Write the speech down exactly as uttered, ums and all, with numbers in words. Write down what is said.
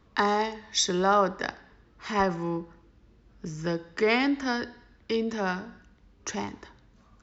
I should have the great interest